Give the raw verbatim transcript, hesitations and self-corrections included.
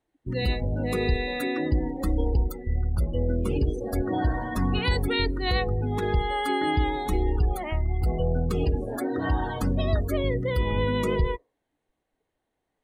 It's risen.